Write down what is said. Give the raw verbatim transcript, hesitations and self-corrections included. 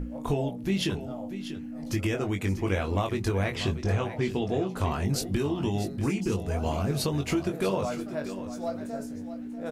called Vision. Together we can put our love into action to help people of all kinds build or rebuild their lives on the truth of God.